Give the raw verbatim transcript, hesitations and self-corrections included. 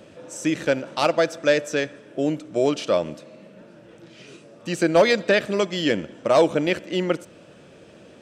sichern Arbeitsplätze und Wohlstand. Diese neuen Technologien brauchen nicht immer